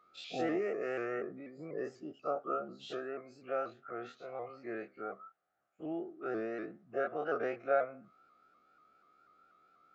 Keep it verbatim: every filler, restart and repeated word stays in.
şeyi e, bizim eski kitaplarımızı, şeylerimizi birazcık karıştırmamız gerekiyor. Bu e, depoda beklen